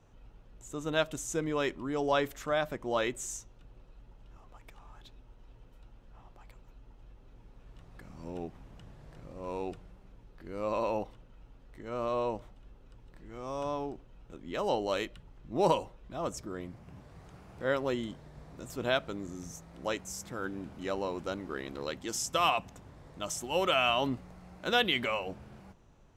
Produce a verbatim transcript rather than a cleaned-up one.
This doesn't have to simulate real-life traffic lights. Oh my god. Oh my god. Go. Go. Go. Go. Go. A yellow light? Whoa. Now it's green. Apparently, that's what happens is lights turn yellow, then green. They're like, you stopped. Now slow down. And then you go.